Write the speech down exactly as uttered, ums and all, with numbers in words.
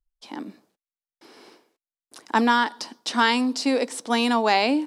him. I'm not trying to explain away